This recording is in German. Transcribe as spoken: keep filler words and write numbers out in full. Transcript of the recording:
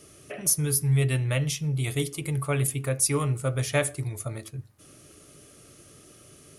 Zweitens müssen wir den Menschen die richtigen Qualifikationen für Beschäftigung vermitteln.